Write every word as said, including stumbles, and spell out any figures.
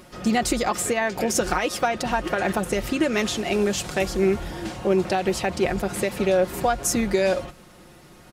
Die natürlich auch sehr große Reichweite hat, weil einfach sehr viele Menschen Englisch sprechen und dadurch hat die einfach sehr viele Vorzüge.